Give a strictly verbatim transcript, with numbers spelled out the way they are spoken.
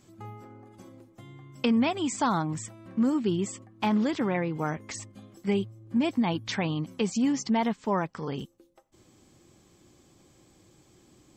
In many songs, movies, and literary works, the midnight train is used metaphorically.